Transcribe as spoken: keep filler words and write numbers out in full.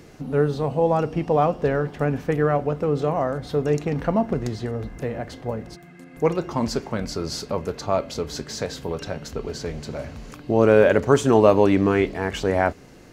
There's a whole lot of people out there trying to figure out what those are so they can come up with these zero-day exploits. What are the consequences of the types of successful attacks that we're seeing today? Well, at a, at a personal level, you might actually have